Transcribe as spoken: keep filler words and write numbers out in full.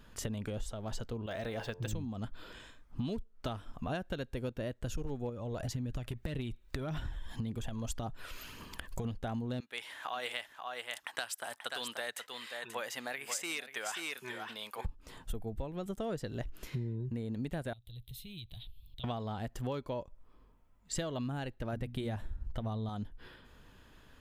se niin kuin jossain vaiheessa tulee eri asioiden mm. summana. Mutta ajatteletteko te, että suru voi olla esimerkiksi jotakin perittyä, niin kuin semmoista, kun tämä mun lempi aihe, aihe tästä, että tästä, tunteet, että tunteet voi esimerkiksi voi siirtyä, siirtyä mm. niin kuin sukupolvelta toiselle, mm. niin mitä te ajattelette siitä tavallaan, että voiko se olla määrittävä tekijä tavallaan